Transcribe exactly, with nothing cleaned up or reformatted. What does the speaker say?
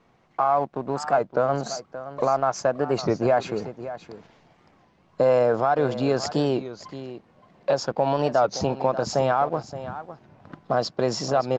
Alto dos Caetanos, lá na sede do distrito de Riachuelo. É, vários dias que essa comunidade se encontra sem água, mais precisamente